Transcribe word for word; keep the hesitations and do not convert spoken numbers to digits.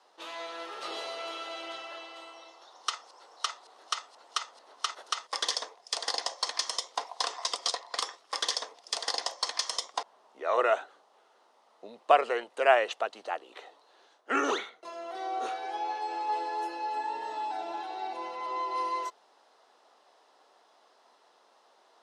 Y ahora, un par de entraes para Titanic.